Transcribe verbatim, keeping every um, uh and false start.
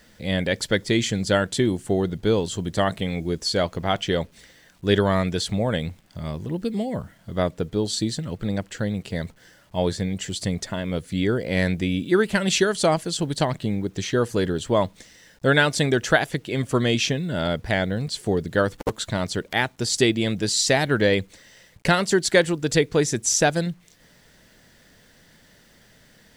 And expectations are, too, for the Bills. We'll be talking with Sal Capaccio later on this morning a little bit more about the Bills season, opening up training camp. Always an interesting time of year. And the Erie County Sheriff's Office will be talking with the sheriff later as well. They're announcing their traffic information uh, patterns for the Garth Brooks concert at the stadium this Saturday. Concert scheduled to take place at seven.